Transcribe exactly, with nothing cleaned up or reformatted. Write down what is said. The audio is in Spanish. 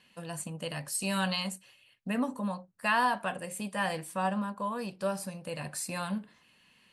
las interacciones, vemos como cada partecita del fármaco y toda su interacción.